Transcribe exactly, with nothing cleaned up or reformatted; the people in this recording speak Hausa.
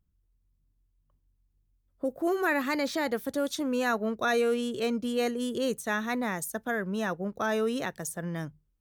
Hukumar Hana Sha da Fataucin Miyagun ƙwayoyi (N D L E A) ta hana safarar miyagun ƙwayoyi a ƙasar nan.